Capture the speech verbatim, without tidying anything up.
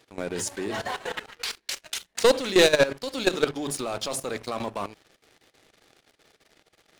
Nu mai respiri. Totul e, totul e drăguț la această reclamă bancă.